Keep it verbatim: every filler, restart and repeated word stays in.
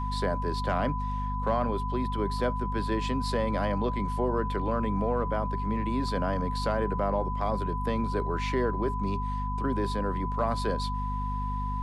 at this time. Cron was pleased to accept the position, saying, "I am looking forward to learning more about the communities, and I am excited about all the positive things that were shared with me through this interview process."